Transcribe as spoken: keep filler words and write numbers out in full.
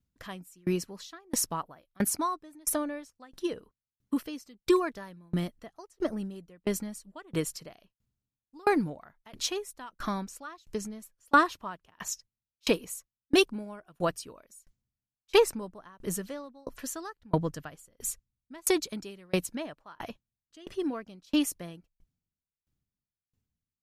Kind series will shine the spotlight on small business owners like you, who faced a do-or-die moment that ultimately made their business what it is today. Learn more at chase.com slash business slash podcast. Chase, make more of what's yours. Chase mobile app is available for select mobile devices. Message and data rates may apply. J P Morgan Chase Bank